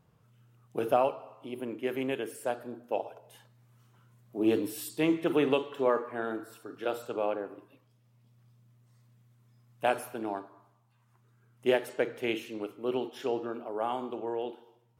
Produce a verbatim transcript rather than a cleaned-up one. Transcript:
Without even giving it a second thought, we instinctively look to our parents for just about everything. That's the norm. The expectation with little children around the world